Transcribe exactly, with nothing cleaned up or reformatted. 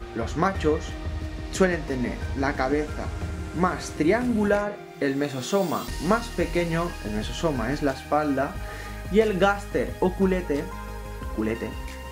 Los machos suelen tener la cabeza más triangular, el mesosoma más pequeño, el mesosoma es la espalda, y el gáster o culete, culete